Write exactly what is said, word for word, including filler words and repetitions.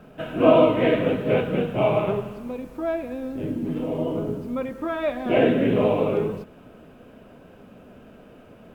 Lord, give us steadfast heart. Somebody praying. Save me, Lord. Somebody praying. Save me, Lord.